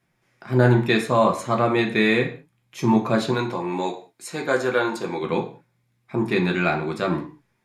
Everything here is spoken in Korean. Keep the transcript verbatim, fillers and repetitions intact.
하나님께서 사람에 대해 주목하시는 덕목 세 가지라는 제목으로 함께 은혜를 나누고자 합니다.